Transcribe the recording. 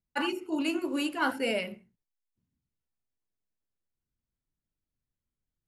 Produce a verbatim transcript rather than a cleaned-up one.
हमारी स्कूलिंग हुई कहाँ से है?